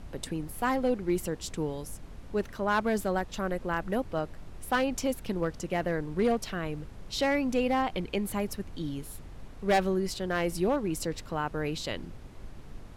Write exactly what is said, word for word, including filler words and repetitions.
between siloed research tools. With Collabra's Electronic Lab Notebook, scientists can work together in real time, sharing data and insights with ease. Revolutionize your research collaboration.